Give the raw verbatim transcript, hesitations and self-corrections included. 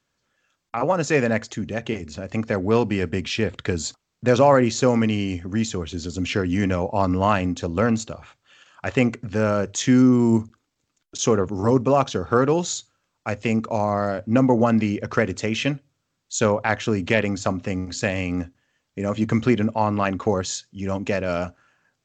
I want to say the next two decades. I think there will be a big shift because there's already so many resources, as I'm sure you know, online to learn stuff. I think the two sort of roadblocks or hurdles, I think, are number one, the accreditation. So actually getting something saying, you know, if you complete an online course, you don't get a